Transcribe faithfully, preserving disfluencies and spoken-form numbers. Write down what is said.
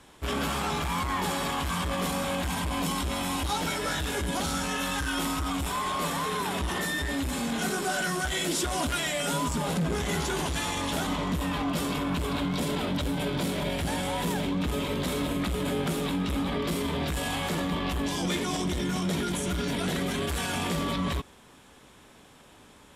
Raise your hands, raise your hands. Oh, we gonna get on the good side.